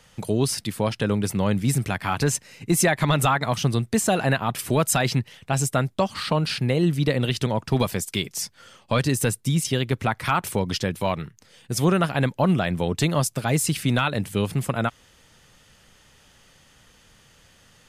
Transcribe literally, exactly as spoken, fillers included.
Groß, die Vorstellung des neuen Wiesenplakates, ist ja, kann man sagen, auch schon so ein bisschen eine Art Vorzeichen, dass es dann doch schon schnell wieder in Richtung Oktoberfest geht. Heute ist das diesjährige Plakat vorgestellt worden. Es wurde nach einem Online-Voting aus dreißig Finalentwürfen von einer